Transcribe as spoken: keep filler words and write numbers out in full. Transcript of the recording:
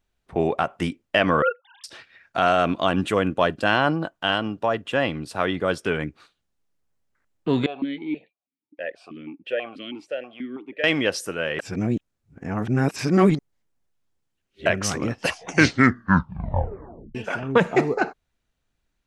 Paul at the Emirates. Um, I'm joined by Dan and by James. How are you guys doing? All good, mate. Excellent. James, I understand you were at the game yesterday. Tonight. Not tonight. Excellent. Yeah, right, yes. yes, I, I,